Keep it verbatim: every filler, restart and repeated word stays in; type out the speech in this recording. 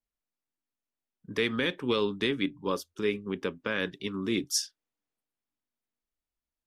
They met while David was playing with a band in Leeds.